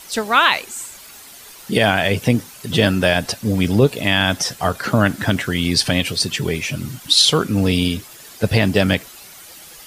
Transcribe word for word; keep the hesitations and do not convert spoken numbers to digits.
to rise. Yeah, I think, Jen, that when we look at our current country's financial situation, certainly the pandemic